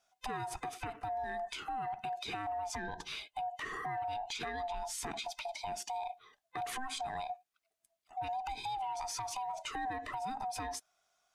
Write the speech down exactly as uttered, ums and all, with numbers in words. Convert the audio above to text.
does affect the long-term and can result in permanent challenges such as P T S D. Unfortunately, many behaviors associated with trauma present themselves